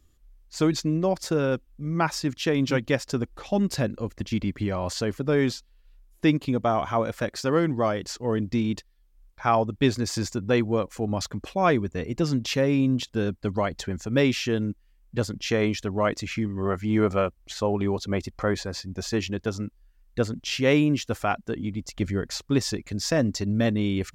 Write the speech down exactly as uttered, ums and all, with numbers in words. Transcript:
So it's not a massive change, I guess, to the content of the G D P R. So for those thinking about how it affects their own rights, or indeed how the businesses that they work for must comply with it, it doesn't change the, the right to information. It doesn't change the right to human review of a solely automated processing decision. It doesn't doesn't change the fact that you need to give your explicit consent in many, if